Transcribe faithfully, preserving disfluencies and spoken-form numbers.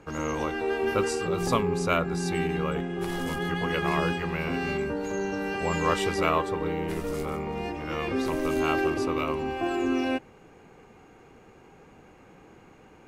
I don't know, like, that's, that's something sad to see, like, when people get in an argument and one rushes out to leave and then, you know, something happens to them.